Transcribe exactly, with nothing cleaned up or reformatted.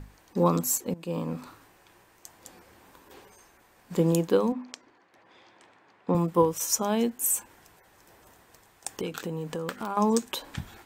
once again the needle on both sides, take the needle out,